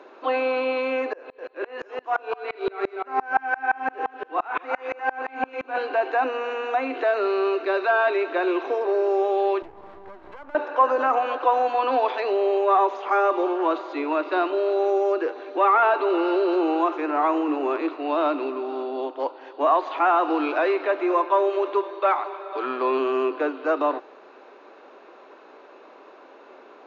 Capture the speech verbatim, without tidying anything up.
قيد رزقا للعباد وأحيينا به بلدة ميتا كذلك الخروج. كذبت قبلهم قوم نوح وأصحاب الرس وثمود وعاد وفرعون وإخوان لوط وأصحاب الأيكة وقوم تبع كل كذب